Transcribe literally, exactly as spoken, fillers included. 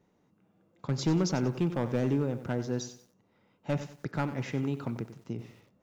Consumers are looking for value and prices have become extremely competitive.